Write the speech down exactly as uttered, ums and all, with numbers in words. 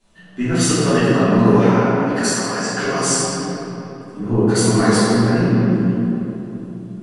بنفس الطريقة بنروح على الكستمايز كلاس اللي هو كستمايز كومباني.